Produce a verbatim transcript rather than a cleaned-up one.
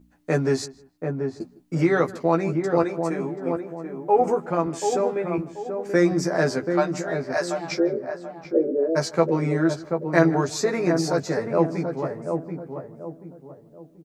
And this and this year of twenty twenty-two overcome so many things as a country, as a church, last couple of years, and we're sitting in such a healthy place.